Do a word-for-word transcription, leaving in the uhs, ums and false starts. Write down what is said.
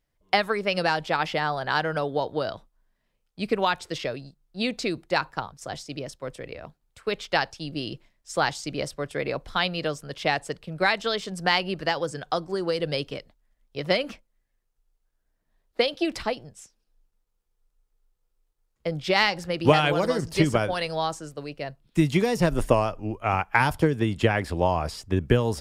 everything about Josh Allen, I don't know what will. You can watch the show, youtube.com slash CBS Sports Radio, twitch.tv slash CBS Sports Radio. Pine Needles in the chat said, congratulations, Maggie, but that was an ugly way to make it. You think? Thank you, Titans. And Jags maybe well, had one of the most disappointing losses of the weekend. Did you guys have the thought uh, after the Jags loss, the Bills